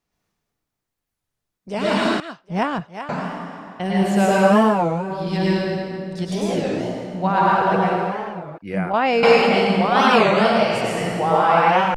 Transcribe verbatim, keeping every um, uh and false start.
Yeah, yeah, yeah. And so you you do. Why, like, Yeah. why and why are this and why